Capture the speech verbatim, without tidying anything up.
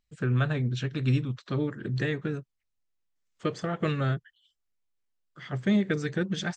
في المنهج بشكل جديد والتطور الإبداعي وكده. فبصراحة كنا حرفيا كانت ذكريات مش أحسن